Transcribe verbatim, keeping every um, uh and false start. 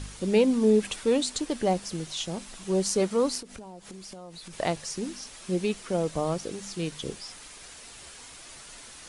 The men moved first to the blacksmith shop, where several supplied themselves with axes, heavy crowbars, and sledges.